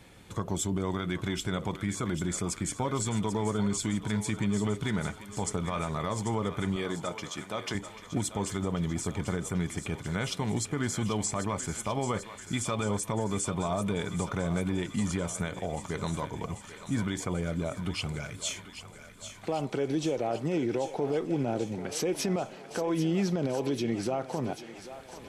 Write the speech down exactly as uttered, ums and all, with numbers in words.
Kako su Beograd i Priština potpisali briselski sporazum, dogovoreni su i principi njegove primjene. Posle dva dana razgovora, premijeri Dačić i Tači, uz posredovanje visoke predstavnice Catherine Ashton, uspjeli su da usaglase stavove i sada je ostalo da se vlade do kraja nedelje izjasne o okvirnom dogovoru. Iz Brisela javlja Dušan Gajić. Plan predviđa radnje i rokove u narednim mesecima, kao i izmene određenih zakona.